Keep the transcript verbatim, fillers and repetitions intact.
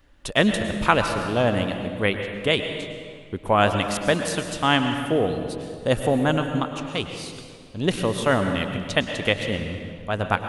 To enter the Palace of Learning at the Great Gate requires an expense of time and forms, therefore men of much haste and little ceremony are content to get in by the back